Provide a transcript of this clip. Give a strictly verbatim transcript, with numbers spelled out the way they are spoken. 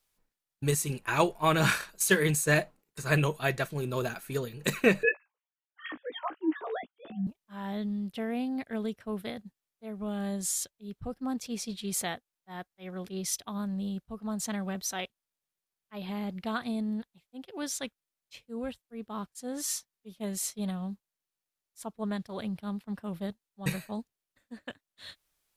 missing out on a certain set, because I know I definitely know that feeling. As we're talking collecting, um, during early COVID, there was a Pokemon T C G set that they released on the Pokemon Center website. I had gotten, I think it was like two or three boxes because, you know, supplemental income from COVID. Wonderful.